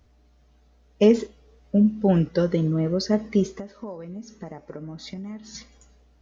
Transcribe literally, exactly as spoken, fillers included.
Es un punto de nuevos artistas jóvenes para promocionarse.